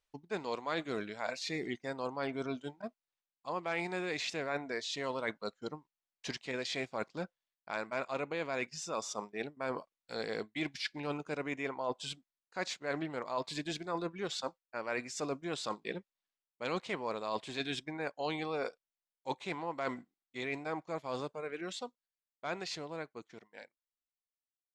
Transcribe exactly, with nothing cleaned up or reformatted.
Bu bir de normal görülüyor. Her şey ülkede normal görüldüğünden. Ama ben yine de işte ben de şey olarak bakıyorum. Türkiye'de şey farklı. Yani ben arabaya vergisiz alsam diyelim. Ben e, bir buçuk milyonluk arabayı diyelim altı yüz kaç ben bilmiyorum altı yüz yedi yüz bin alabiliyorsam yani vergisiz alabiliyorsam diyelim. Ben okey bu arada altı yüz yedi yüz binle on yılı okeyim ama ben gereğinden bu kadar fazla para veriyorsam ben de şey olarak bakıyorum yani.